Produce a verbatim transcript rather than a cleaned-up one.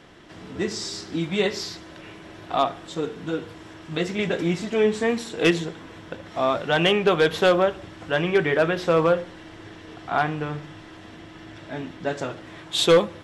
This E B S, uh, so the basically the E C two instance is uh, running the web server, running your database server, and uh, and that's all. So